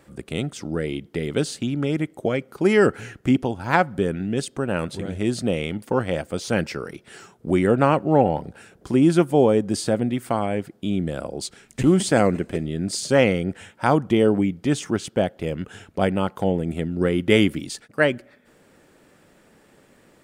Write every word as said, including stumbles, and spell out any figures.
the Kinks, Ray Davis, he made it quite clear people have been mispronouncing right. his name for half a century. We are not wrong. Please avoid the seventy-five emails to Sound Opinions saying, how dare we disrespect him by not calling him Ray Davies. Greg,